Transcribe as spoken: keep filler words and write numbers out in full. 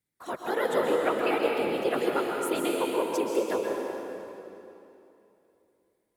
ଖଟର ଯୋଡ଼ି ପ୍ରକ୍ରିୟାଟି କେମିତି ରହିବ ସେ ନେଇ ମୁଁ ଖୁବ୍ ଚିନ୍ତିତ।